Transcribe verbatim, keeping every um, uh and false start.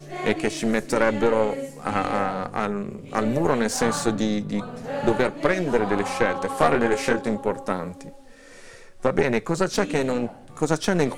e che ci metterebbero a, a, al, al muro, nel senso di, di dover prendere delle scelte, fare delle scelte importanti. Va bene, cosa c'è che non, cosa c'è nel